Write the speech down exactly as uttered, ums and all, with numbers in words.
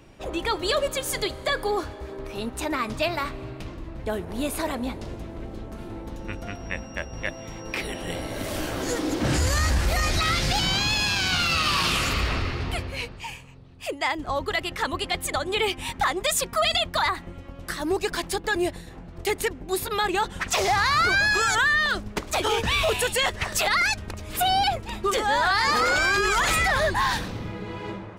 네가 위험해질 수도 있다고. 괜찮아, 안젤라. 널 위해서라면. 그래. 난 억울하게 감옥에 갇힌 언니를 반드시 구해낼 거야. 감옥에 갇혔다니 대체 무슨 말이야? 어쩌지?